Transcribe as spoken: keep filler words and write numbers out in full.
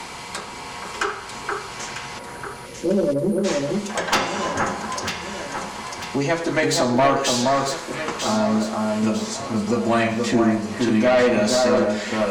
We have to make some marks, marks on, on the, the blank to, to guide us. Uh,